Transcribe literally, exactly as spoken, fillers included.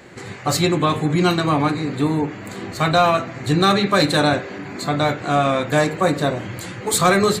ਅਸੀਂ ਇਹਨੂੰ ਬਾਖੂਬੀ ਨਾਲ ਨਿਭਾਵਾਂਗੇ। ਜੋ ਸਾਡਾ ਜਿੰਨਾ ਵੀ ਭਾਈਚਾਰਾ ਹੈ, ਸਾਡਾ ਗਾਇਕ ਭਾਈਚਾਰਾ, ਉਹ ਸਾਰਿਆਂ ਨੂੰ